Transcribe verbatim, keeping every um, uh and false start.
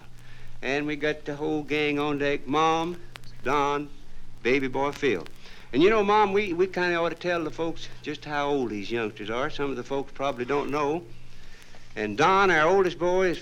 And we got the whole gang on deck, Mom, Don, baby boy Phil. And you know, Mom, we, we kind of ought to tell the folks just how old these youngsters are. Some of the folks probably don't know. And Don, our oldest boy, is